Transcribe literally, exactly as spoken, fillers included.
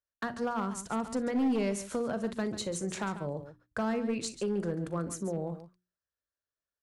At last, after many years full of adventures and travel, Guy reached England once more.